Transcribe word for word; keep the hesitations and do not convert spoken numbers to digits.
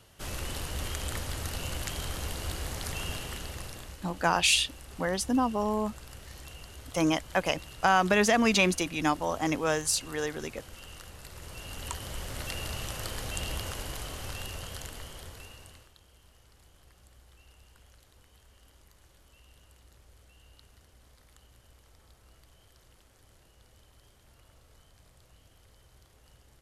Oh gosh, where's the novel? Dang it. Okay, um, but it was Emily James' debut novel, and it was really, really good.